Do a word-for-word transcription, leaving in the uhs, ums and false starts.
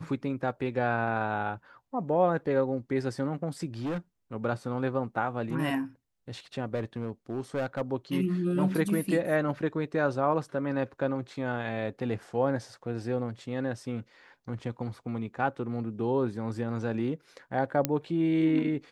fui tentar pegar uma bola, né, pegar algum peso assim, eu não conseguia. Meu braço não levantava ali, né? É, Acho que tinha aberto meu pulso, e acabou é que não muito frequentei, difícil. é, não frequentei as aulas, também na época não tinha é, telefone, essas coisas eu não tinha, né? Assim, não tinha como se comunicar, todo mundo doze onze anos ali. Aí acabou que